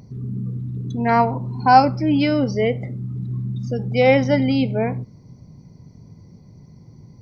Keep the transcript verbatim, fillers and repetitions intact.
Now how to use it? So there's a lever